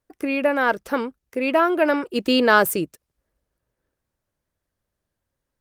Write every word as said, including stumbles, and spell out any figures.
क्रीडनार्थं क्रीडाङ्गणम् इति नासीत्।